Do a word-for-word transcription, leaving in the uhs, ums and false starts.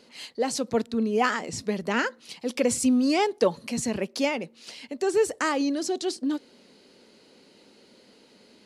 las oportunidades, ¿verdad? El crecimiento que se requiere. Entonces ahí nosotros no